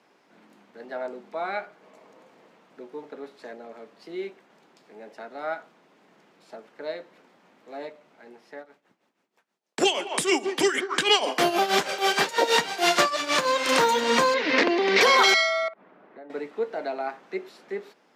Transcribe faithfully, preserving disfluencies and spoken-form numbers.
Dan jangan lupa dukung terus channel Hopchick dengan cara subscribe, like, and share. One, two, three, come on! Dan berikut adalah tips-tips